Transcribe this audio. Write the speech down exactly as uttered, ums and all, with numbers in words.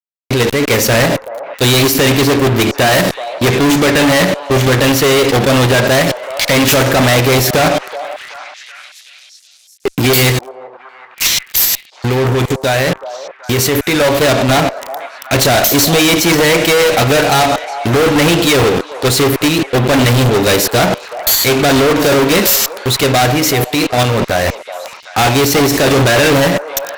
लेते हैं कैसा है। तो ये इस तरीके से कुछ दिखता है। ये पुश बटन है, पुश बटन से ओपन हो जाता है। टेन शॉट का मैग है इसका। ये लोड हो चुका है। ये सेफ्टी लॉक है अपना। अच्छा, इसमें ये चीज है कि अगर आप लोड नहीं किए हो तो सेफ्टी ओपन नहीं होगा इसका। एक बार लोड करोगे उसके बाद ही सेफ्टी ऑन होता है। आगे से इसका जो बैरल है